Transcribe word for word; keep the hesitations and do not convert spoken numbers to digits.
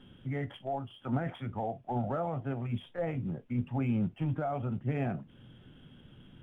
The exports to Mexico were relatively stagnant between two thousand ten